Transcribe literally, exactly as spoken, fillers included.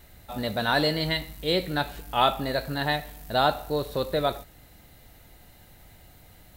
आपने बना लेने हैं। एक नक्श आपने रखना है रात को सोते वक्त